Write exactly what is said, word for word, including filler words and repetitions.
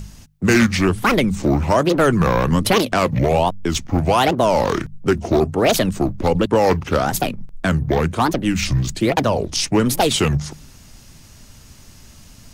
Major funding for Harvey Birdman Attorney at Law is provided by the Corporation for Public Broadcasting and by contributions to Adult Swim Station.